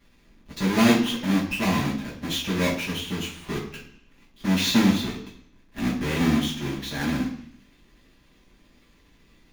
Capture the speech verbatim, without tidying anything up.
At a light on a plant at Mister Rochester's foot, he sees it and bends to examine.